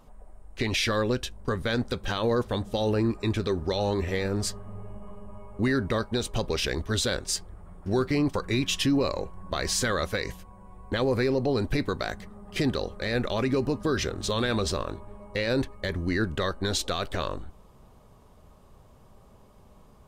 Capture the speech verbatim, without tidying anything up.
Can Charlotte prevent the power from falling into the wrong hands? Weird Darkness Publishing presents Working for H two O by Sarah Faith, now available in paperback, Kindle, and audiobook versions on Amazon and at Weird Darkness dot com.